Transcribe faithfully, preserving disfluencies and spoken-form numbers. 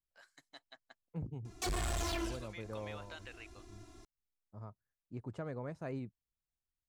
Bueno, comí, pero... comí bastante rico. Ajá. Y escuchame, ¿comés ahí